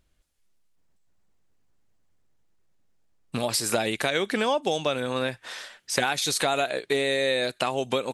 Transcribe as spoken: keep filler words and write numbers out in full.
Nossa, isso daí caiu que nem uma bomba, não, né? Você acha que os caras tá roubando.